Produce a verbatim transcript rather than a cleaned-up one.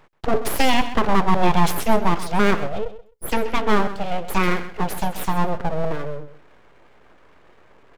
Potser per la veneració vers l'avi, sempre va utilitzar el seu segon cognom.